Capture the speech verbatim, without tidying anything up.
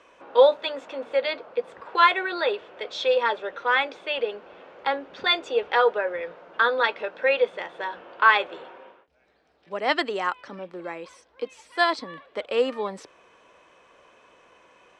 All things considered, it's quite a relief that she has reclined seating and plenty of elbow room, unlike her predecessor, Ivy. Whatever the outcome of the race, it's certain that Eve will inspire